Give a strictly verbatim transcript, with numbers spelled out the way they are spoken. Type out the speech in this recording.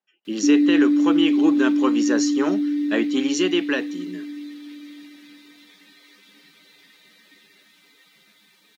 Ils étaient le premier groupe d'improvisation à utiliser des platines.